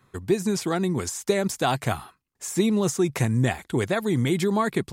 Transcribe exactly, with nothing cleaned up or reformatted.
your business running with Stamps dot com. Seamlessly connect with every major marketplace.